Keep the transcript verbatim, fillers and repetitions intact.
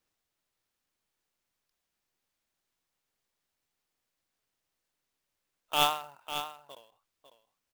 아. 아. 어. 어.